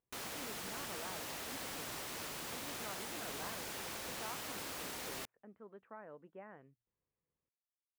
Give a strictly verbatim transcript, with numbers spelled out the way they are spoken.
He was not allowed to see the case, and was not even allowed to take the documents for the case until the trial began.